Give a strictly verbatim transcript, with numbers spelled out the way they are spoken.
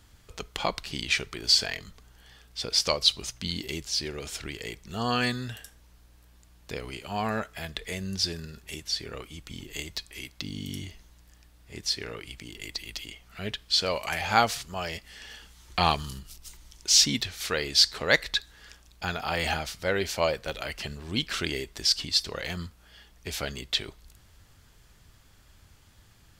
but the pub key should be the same. So it starts with B eight zero three eight nine. There we are, and ends in eighty E B eight eighty, eighty E B eight eighty, right? So I have my um, seed phrase correct, and I have verified that I can recreate this key store M if I need to.